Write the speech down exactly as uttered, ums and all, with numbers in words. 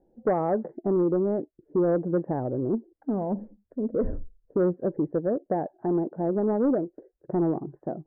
blog and reading it healed the child in me. Oh, thank you. Here's a piece of it that I might cry again while reading. It's kind of long, so